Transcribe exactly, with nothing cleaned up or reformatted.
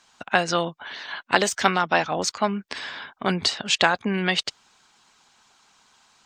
Also, alles kann dabei rauskommen und starten möchte